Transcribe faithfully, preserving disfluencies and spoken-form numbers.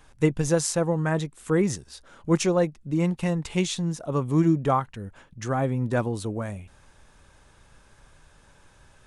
They possess several magic phrases, which are like the incantations of a voodoo doctor driving devils away.